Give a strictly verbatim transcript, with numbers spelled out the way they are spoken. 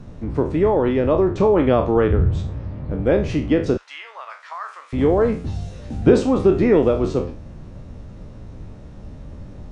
and for Fiore and other towing operators. And then she gets a deal on a car from Fiore? This was the deal that was supposed